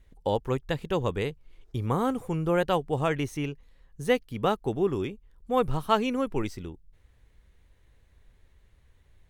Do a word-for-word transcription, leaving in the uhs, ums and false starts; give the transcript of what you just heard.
অপ্ৰত্যাশিতভাৱে ইমান সুন্দৰ এটা উপহাৰ দিছিল যে কিবা ক'বলৈ মই ভাষাহীন হৈ পৰিছিলোঁ।